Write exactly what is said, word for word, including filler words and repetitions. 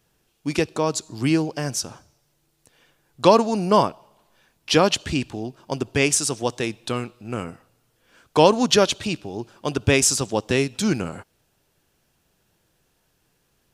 we get God's real answer. God will not judge people on the basis of what they don't know. God will judge people on the basis of what they do know.